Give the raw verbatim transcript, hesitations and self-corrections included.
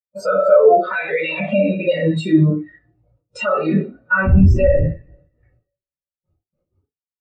so, so hydrating. I can't even begin to tell you. I use it